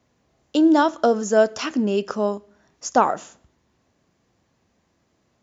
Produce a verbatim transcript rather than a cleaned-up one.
Enough of the technical stuff.